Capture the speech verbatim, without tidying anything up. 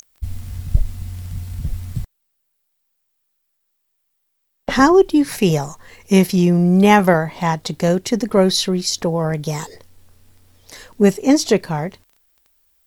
How would you feel if you never had to go to the grocery store again? With Instacart,